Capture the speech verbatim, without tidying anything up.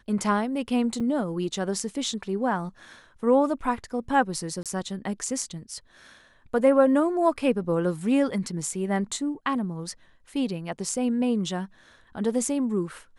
In time they came to know each other sufficiently well for all the practical purposes of such an existence, but they were no more capable of real intimacy than two animals feeding at the same manger, under the same roof,